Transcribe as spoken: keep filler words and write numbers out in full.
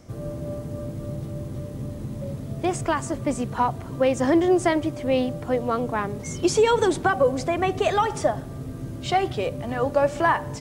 This glass of fizzy pop weighs one hundred seventy-three point one grams. You see all those bubbles? They make it lighter. Shake it and it'll go flat.